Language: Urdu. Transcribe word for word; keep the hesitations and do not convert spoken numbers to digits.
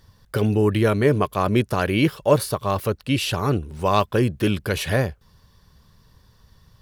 کمبوڈیا میں مقامی تاریخ اور ثقافت کی شان واقعی دلکش ہے۔